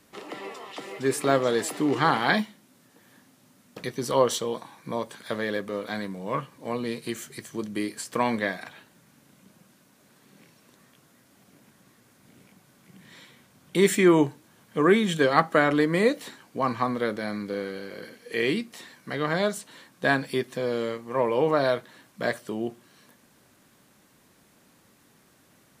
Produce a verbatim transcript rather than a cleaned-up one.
this level is too high, it is also not available anymore, only if it would be strong air. If you reach the upper limit, one hundred eight megahertz, then it uh, roll over back to